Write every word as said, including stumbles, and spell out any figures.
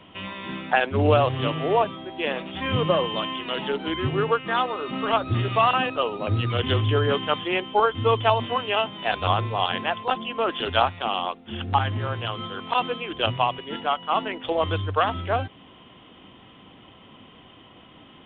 And welcome once again to the Lucky Mojo Hoodoo Rework Hour, brought to you by the Lucky Mojo Curio Company in Forestville, California, and online at lucky mojo dot com. I'm your announcer, Papa Newt of papa newt dot com in Columbus, Nebraska.